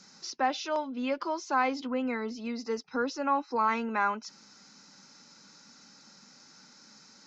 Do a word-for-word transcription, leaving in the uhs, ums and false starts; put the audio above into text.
Special, vehicle-sized wingers used as personal flying mounts.